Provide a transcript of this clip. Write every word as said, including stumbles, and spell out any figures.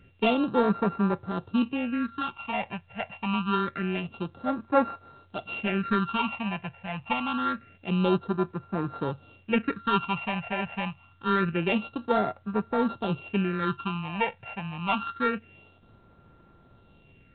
Then also from the Palpebral research, there is text the medial and lateral canthus that shows sensation with the trigemini and motor with the fossa. Look at facial sensation all over the rest of the, the face by stimulating the lips and the nostril.